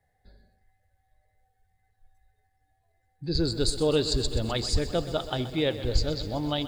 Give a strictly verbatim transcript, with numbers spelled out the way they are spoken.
This is the storage system. I set up the I P address as one ninety-eight